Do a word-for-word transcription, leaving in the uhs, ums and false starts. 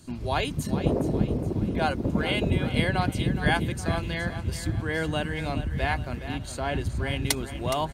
white. White. White. White. Got a brand new Aeronautique graphics on there. The Super Air lettering on the back on each side is brand new as well.